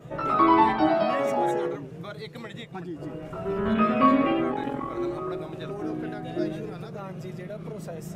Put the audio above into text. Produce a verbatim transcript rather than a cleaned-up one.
ਇੱਕ ਮਿੰਟ ਜੀ ਹਾਂਜੀ ਜੀ ਆਪਣਾ ਕੰਮ ਚੱਲ ਰਿਹਾ। ਜਿਹੜਾ ਪ੍ਰੋਸੈਸ